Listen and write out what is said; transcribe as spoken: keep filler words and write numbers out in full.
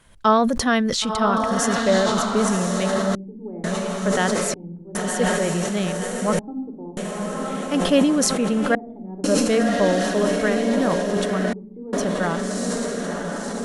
All the time that she talked, Missus Barrett was busy in making, for that it seemed the sick lady's name, more comfortable. And Katie was feeding Gretchen out of a big bowl full of bread and milk which one of the stewards had brought.